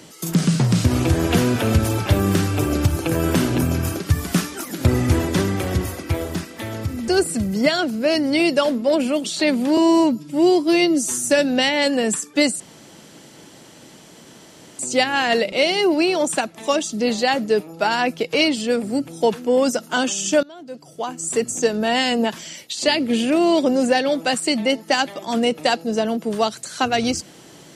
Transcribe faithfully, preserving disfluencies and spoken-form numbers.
Bienvenue dans Bonjour chez vous pour une semaine spéciale. Et oui, on s'approche déjà de Pâques et je vous propose un chemin de croix cette semaine. Chaque jour, nous allons passer d'étape en étape. Nous allons pouvoir travailler